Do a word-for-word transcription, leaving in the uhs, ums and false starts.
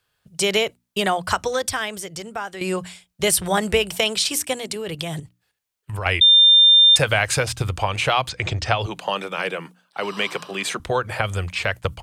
did it, you know, a couple of times. It didn't bother you. This one big thing, she's going to do it again. Right. To have access to the pawn shops and can tell who pawned an item, I would make a police report and have them check the